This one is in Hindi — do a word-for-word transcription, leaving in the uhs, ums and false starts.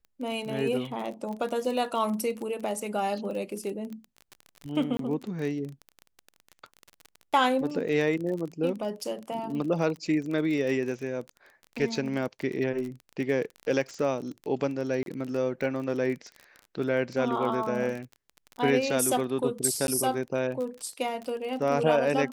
नहीं नहीं, नहीं ये तो। है तो पता चला अकाउंट से ही पूरे पैसे गायब हो रहे हैं किसी दिन। हम्म, वो तो है ही है। टाइम मतलब एआई ने की मतलब बचत है। मतलब हर चीज में भी एआई है। जैसे आप किचन हम्म। में आपके एआई, ठीक है, एलेक्सा ओपन द लाइट, मतलब टर्न ऑन द लाइट्स, तो लाइट चालू कर देता हाँ। है। फ्रिज अरे चालू कर सब दो तो कुछ फ्रिज चालू कर सब देता है। कुछ कह तो रहे हैं सारा पूरा मतलब।